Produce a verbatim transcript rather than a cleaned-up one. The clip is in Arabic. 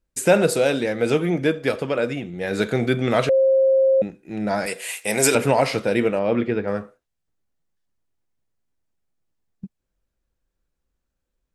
استنى سؤال، يعني ذا ووكينج ديد يعتبر قديم؟ يعني ذا ووكينج ديد من عشرة، من ع- يعني نزل ألفين وعشرة تقريبا او قبل كده كمان.